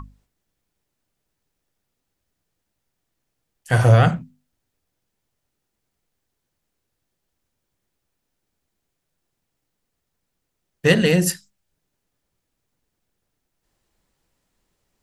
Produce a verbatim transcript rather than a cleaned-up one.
Aham. Beleza.